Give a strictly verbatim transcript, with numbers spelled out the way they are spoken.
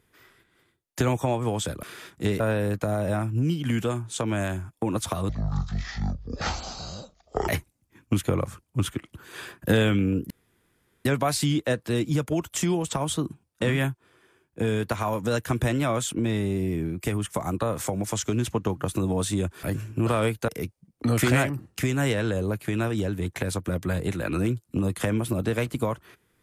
Det er, når man kommer op i vores alder. Øh, der er ni lytter, som er under tredive. Nej, nu skal jeg holde op. Undskyld. Øhm, jeg vil bare sige, at øh, I har brugt tyve års tavshed, Avia. Øh, der har jo været kampagner også med, kan jeg huske, for andre former for skønhedsprodukter og sådan noget, hvor jeg siger, ej, nu er der jo ikke, der er kvinder, kvinder i alle aldre, kvinder i alle vægtklasser, bla bla, et eller andet, ikke? Noget creme og sådan noget, det er rigtig godt.